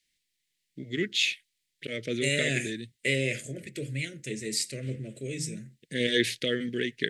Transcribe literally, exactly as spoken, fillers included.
O Groot, pra fazer o é, carro dele. É, rompe tormentas? É Storm alguma coisa? É, Stormbreaker.